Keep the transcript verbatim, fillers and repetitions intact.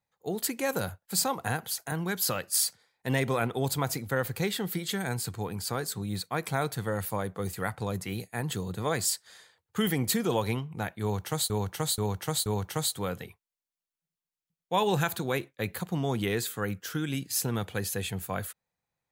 all together for some apps and websites. Enable an automatic verification feature, and supporting sites will use iCloud to verify both your Apple I D and your device, proving to the logging that you're trust, you're trust, you're trust, you're trustworthy. While we'll have to wait a couple more years for a truly slimmer PlayStation five,